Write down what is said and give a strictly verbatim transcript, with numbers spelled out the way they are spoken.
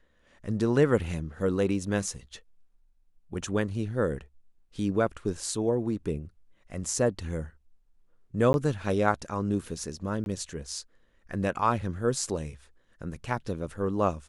and delivered him her lady's message, which when he heard, he wept with sore weeping, and said to her, Know that Hayat al-Nufus is my mistress, and that I am her slave, and the captive of her love.